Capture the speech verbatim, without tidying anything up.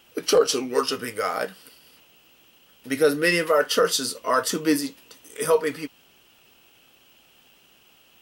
a church of worshiping God, because many of our churches are too busy helping people